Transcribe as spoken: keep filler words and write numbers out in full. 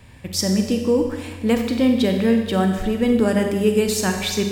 समिति को lieutenant general John फ्रीवेन द्वारा दिए गए साक्ष्य से